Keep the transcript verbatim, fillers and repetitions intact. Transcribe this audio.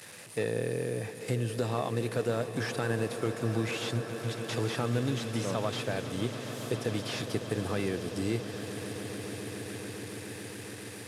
Ee, henüz daha Amerika'da üç tane network'ün bu iş için çalışanlarının ciddi savaş verdiği ve tabii ki şirketlerin hayır dediği